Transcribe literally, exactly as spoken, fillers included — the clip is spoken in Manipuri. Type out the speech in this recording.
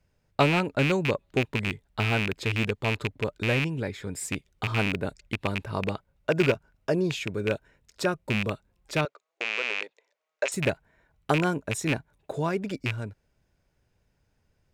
ꯑꯉꯥꯡ ꯑꯅꯧꯕ ꯄꯣꯛꯄꯒꯤ ꯑꯍꯥꯟꯕ ꯆꯍꯤꯗ ꯄꯥꯡꯊꯣꯛꯄ ꯂꯥꯏꯅꯤꯡ ꯂꯥꯏꯁꯣꯟꯁꯤ ꯑꯍꯥꯟꯕꯗ ꯏꯄꯥꯟ ꯊꯥꯕ ꯑꯗꯨꯒ ꯑꯅꯤꯁꯨꯕꯗ ꯆꯥꯛꯀꯨꯝꯕ ꯆꯥꯛ ꯎꯝꯕ ꯅꯨꯃꯤꯠ ꯑꯁꯤꯗ ꯑꯉꯥꯡ ꯑꯁꯤꯅ ꯈ꯭ꯋꯥꯏꯗꯒꯤ ꯏꯍꯥꯟ